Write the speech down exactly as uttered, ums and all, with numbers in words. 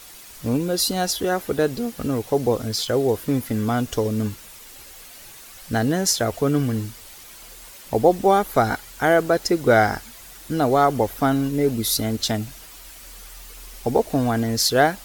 Nwomasua dadaw na ɔrekɔbɔ nsra wɔ finfin mantɔw no mu. Na ne nsrakɔ no mu no, ɔbɛbɔ afa Arabategua na wabɔ fan n'ebusua nkyɛn. Ɔbɛkɔnwan nsra